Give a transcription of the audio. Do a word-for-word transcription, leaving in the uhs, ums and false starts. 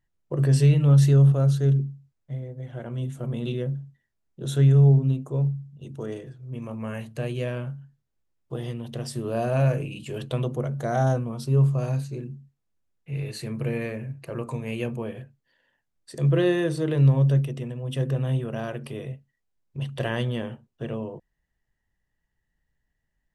porque sí, no ha sido fácil eh, dejar a mi familia. Yo soy hijo único y pues mi mamá está allá pues en nuestra ciudad y yo estando por acá no ha sido fácil. Eh, siempre que hablo con ella pues siempre se le nota que tiene muchas ganas de llorar, que me extraña, pero